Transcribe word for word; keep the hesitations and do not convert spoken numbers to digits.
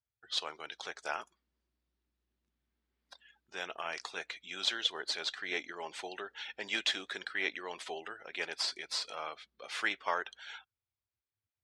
So I'm going to click that. Then I click Users, where it says Create Your Own Folder, and you too can create your own folder. Again, it's it's uh, a free part